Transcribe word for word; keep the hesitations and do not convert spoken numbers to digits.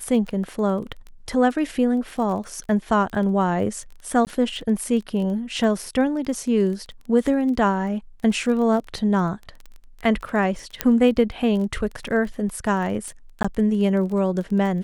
sink and float, till every feeling false and thought unwise, selfish and seeking, shall sternly disused, wither and die, and shrivel up to naught. And Christ, whom they did hang twixt earth and skies, up in the inner world of men,